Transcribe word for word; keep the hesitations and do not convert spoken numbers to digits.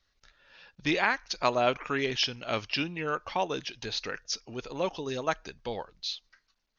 The Act allowed creation of junior college districts with locally elected boards.